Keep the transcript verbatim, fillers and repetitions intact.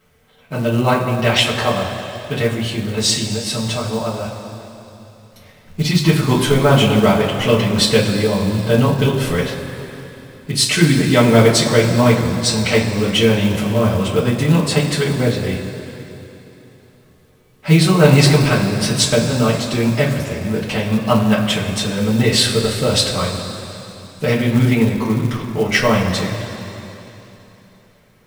and the lightning dash for cover that every human has seen at some time or other. It is difficult to imagine a rabbit plodding steadily on. They're not built for it. It's true that young rabbits are great migrants and capable of journeying for miles, but they do not take to it readily. Hazel and his companions had spent the night doing everything that came unnaturally to them, and this for the first time. They had been moving in a group, or trying to.